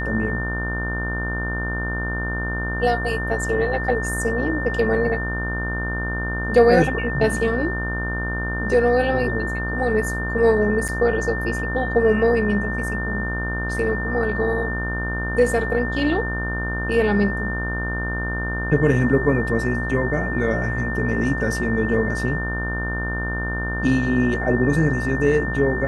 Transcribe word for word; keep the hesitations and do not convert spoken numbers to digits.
también. La meditación y la calistenia, ¿de qué manera? Yo veo la Pues, meditación, yo no veo la meditación como un, es- como un esfuerzo físico, como un movimiento físico, sino como algo de estar tranquilo y de la mente. que por ejemplo, cuando tú haces yoga, la gente medita haciendo yoga, ¿sí? Y algunos ejercicios de yoga